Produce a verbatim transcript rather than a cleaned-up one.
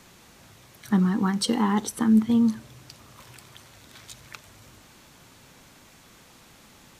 I might want to add something.